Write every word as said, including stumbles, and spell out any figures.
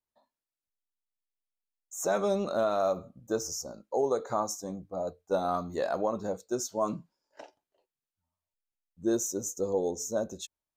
Seven, uh, this is an older casting, but um, yeah, I wanted to have this one. This is the whole set.